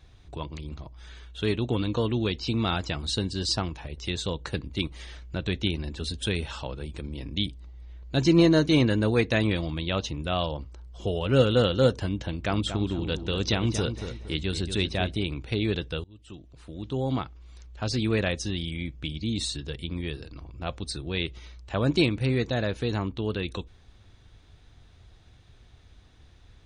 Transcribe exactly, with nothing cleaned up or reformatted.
光阴哈。所以如果能够入围金马奖，甚至上台接受肯定，那对电影人就是最好的一个勉励。那今天呢，电影人的微单元，我们邀请到火热热热腾腾刚出炉的得奖者，也就是最佳电影配乐的得主福多玛。他是一位来自于比利时的音乐人哦，他不只为台湾电影配乐带来非常多的一个